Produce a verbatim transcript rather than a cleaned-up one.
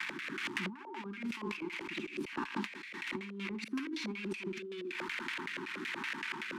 more modern thinking appears. I mean, there's so much negativity